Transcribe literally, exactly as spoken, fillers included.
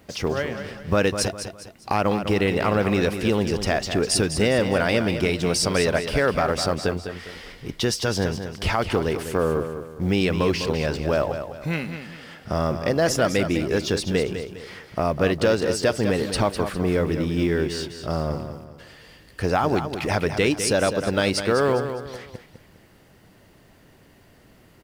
but it's I don't get any I don't have any of the feelings attached to it. So then when I am engaging with somebody that I care about or something, it just doesn't calculate for me emotionally as well. Um, and that's not maybe that's just me, uh, but it does it's definitely made it tougher for me over the years, um, because I would have a date set up with a nice girl.